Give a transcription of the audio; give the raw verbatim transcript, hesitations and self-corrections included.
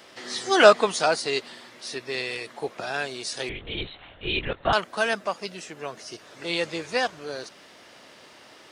Voilà, comme ça, c'est c'est des copains, ils se réunissent et ils le parlent comme un parfait du subjonctif. Mais il y a des verbes.